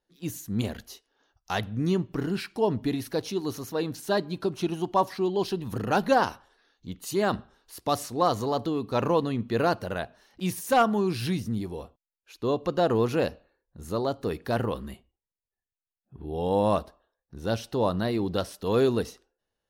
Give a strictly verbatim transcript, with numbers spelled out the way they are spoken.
И смерть одним прыжком перескочила со своим всадником через упавшую лошадь врага и тем спасла золотую корону императора и самую жизнь его, что подороже золотой короны. Вот за что она и удостоилась